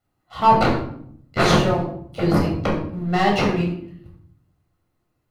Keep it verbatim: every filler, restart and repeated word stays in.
Harp is shown using the imagery